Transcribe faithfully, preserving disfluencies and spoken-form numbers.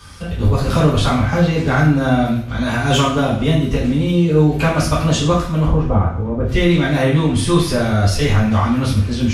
واخا يخرجوا باش تعمل حاجه يبدا عندنا معناها اجندا بيان ديتيرميني وكان ما سبقناش الوقت ما نخرج بعد، وبالتالي معناها اليوم سوسه صحيح انه عام ونص ما تنجمش